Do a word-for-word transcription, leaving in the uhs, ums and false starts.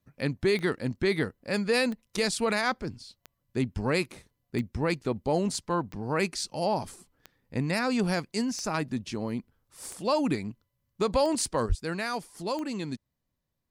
and bigger and bigger. And then guess what happens? They break. They break. The bone spur breaks off. And now you have inside the joint floating the bone spurs. They're now floating in the